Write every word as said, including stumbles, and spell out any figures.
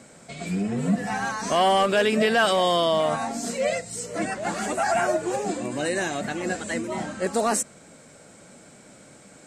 Oh, galing nila, oh. Shit! Oh, bali na, oh, tangin na, patay mo niya. Ito kasi